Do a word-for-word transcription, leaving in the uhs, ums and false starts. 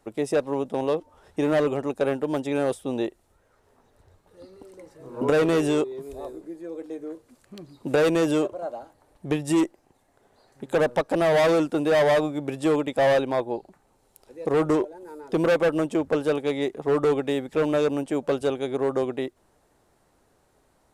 ఇప్పుడు కేసీఆర్ ప్రభుత్వంలో ఇరవై నాలుగు గంటల కరెంటు మంచిగానే వస్తుంది. డ్రైనేజు డ్రైనేజు బ్రిడ్జి ఇక్కడ పక్కన వాగు వెళ్తుంది, ఆ వాగుకి బ్రిడ్జి ఒకటి కావాలి మాకు. రోడ్డు తిమ్మరాపేట నుంచి ఉప్పల్ చిలకకి రోడ్డు ఒకటి, విక్రమ్ నగర్ నుంచి ఉప్పల్ చిలకకి రోడ్డు ఒకటి.